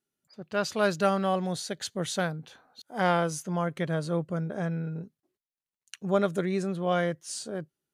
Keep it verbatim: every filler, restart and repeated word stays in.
So Tesla is down almost six percent as the market has opened, and one of the reasons why it's it